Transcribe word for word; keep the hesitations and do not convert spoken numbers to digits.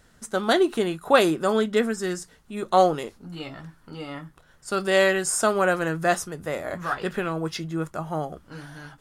The money can equate. The only difference is you own it. Yeah, yeah. So there is somewhat of an investment there, right, depending on what you do with the home. Mm-hmm.